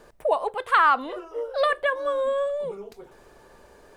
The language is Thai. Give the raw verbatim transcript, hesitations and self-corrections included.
ผัวอุปถัมภ์รถดำมึง